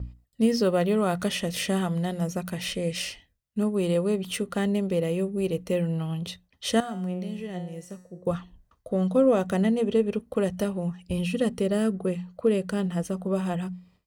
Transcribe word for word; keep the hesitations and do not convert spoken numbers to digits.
N'eizooba ry'orwakashatu shaaha munaana z'akasheeshe n'obwire bw'ebicu kandi embeera y'obwire teri nungi. Shaaha mwenda enjura neeza kugwa konka orwakana n'ebiro ebirikukurataho enjura teragwe kureka nihaza kuba hara